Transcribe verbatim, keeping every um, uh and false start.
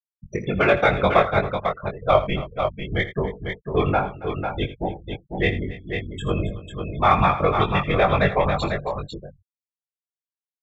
ସେତେବେଳେ ତାଙ୍କ ପାଖରେ ପାଖରେ ଟପି ଟପି ମେଟୁ ମେଟୁ ଟୁନା ଟୁନା ଟିକୁ ଟିକୁ ଲେଲି ଲେଲି ଝୁନି ଝୁନି ମାମା ପ୍ରଭୃତି ପିଲାମାନେ ପହଞ୍ଚିଲେ ପହଞ୍ଚିଲେ